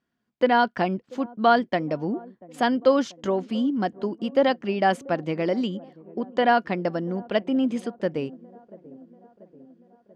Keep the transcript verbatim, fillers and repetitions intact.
Uttarakhand football ತಂಡವು Santosh trophy ಮತ್ತು ಇತರ ಕ್ರೀಡಾ ಸ್ಪರ್ಧೆಗಳಲ್ಲಿ ಉತ್ತರಾಖಂಡವನ್ನು ಪ್ರತಿನಿಧಿಸುತ್ತದೆ.